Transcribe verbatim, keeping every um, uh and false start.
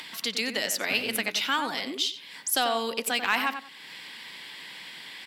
have to do this, right? It's like a challenge. So it's like I have